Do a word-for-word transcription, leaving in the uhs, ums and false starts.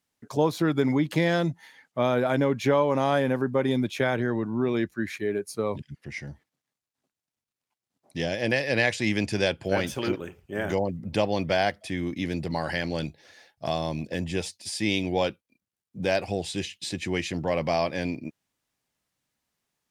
closer than we can, uh, I know Joe and I and everybody in the chat here would really appreciate it. So yeah, for sure. Yeah. And, and actually even to that point, absolutely. Yeah. Going, doubling back to even Damar Hamlin, um, and just seeing what that whole si- situation brought about. And